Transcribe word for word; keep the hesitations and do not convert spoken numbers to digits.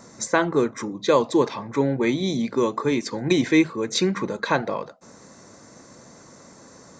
三个主教座堂中唯一一个可以从利菲河清楚地看到的。